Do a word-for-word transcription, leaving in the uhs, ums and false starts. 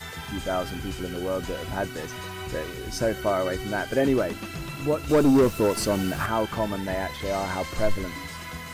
few thousand people in the world that have had this. So it's so far away from that. But anyway, what what are your thoughts on how common they actually are, how prevalent